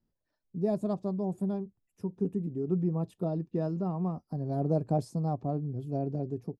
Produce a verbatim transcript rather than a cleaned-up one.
Diğer taraftan da Hoffenheim çok kötü gidiyordu. Bir maç galip geldi ama hani Werder karşısında ne yapar bilmiyoruz. Werder de çok